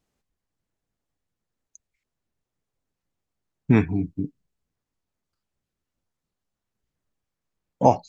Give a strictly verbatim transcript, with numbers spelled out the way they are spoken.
うん、うん、うん。あ、